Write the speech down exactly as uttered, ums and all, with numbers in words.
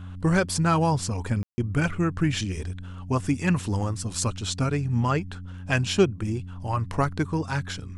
perhaps now also can be better appreciated what the influence of such a study might and should be on practical action.